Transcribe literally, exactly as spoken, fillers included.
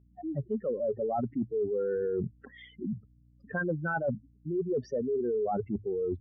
I think like a lot of people were kind of not a maybe upset. Maybe there were a lot of people were